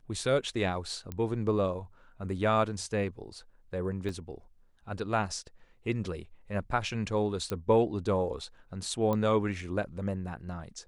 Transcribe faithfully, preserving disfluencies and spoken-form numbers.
We searched the house, above and below, and the yard and stables. They were invisible. And at last, Hindley, in a passion, told us to bolt the doors, and swore nobody should let them in that night.